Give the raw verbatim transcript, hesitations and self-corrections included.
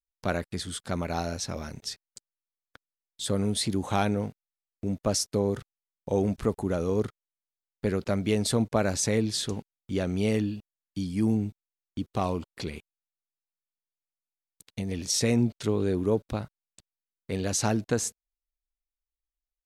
para que sus camaradas avancen. Son un cirujano, un pastor o un procurador, pero también son Paracelso y Amiel y Jung y Paul Klee. En el centro de Europa, en las altas